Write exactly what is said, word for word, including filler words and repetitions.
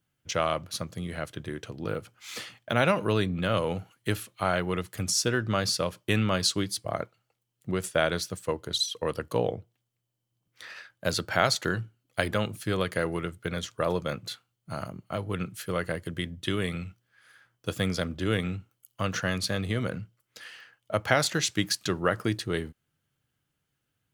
job, something you have to do to live. And I don't really know if I would have considered myself in my sweet spot with that as the focus or the goal. As a pastor, I don't feel like I would have been as relevant. Um, I wouldn't feel like I could be doing the things I'm doing on Transcend Human. A pastor speaks directly to a